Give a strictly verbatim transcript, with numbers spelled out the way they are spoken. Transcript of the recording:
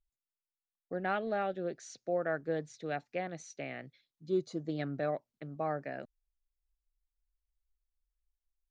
We're not allowed to export our goods to Afghanistan due to the embargo.